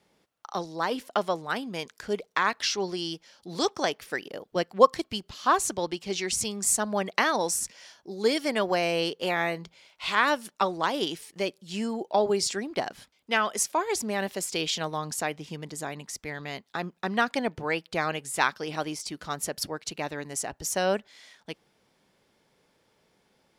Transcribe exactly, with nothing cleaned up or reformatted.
a life of alignment could actually look like for you. Like what could be possible because you're seeing someone else live in a way and have a life that you always dreamed of. Now, as far as manifestation alongside the human design experiment, I'm I'm not going to break down exactly how these two concepts work together in this episode. Like